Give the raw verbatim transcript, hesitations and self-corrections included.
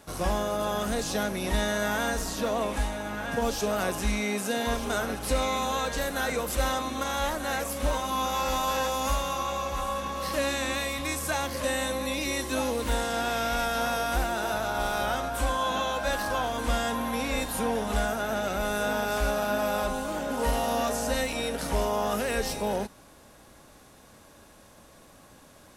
خواهشم اینه از شو پاشو عزیز من تاج نیفتم من از پا. خیلی سخته میدونم تو بخوا من میتونم واسه این خواهش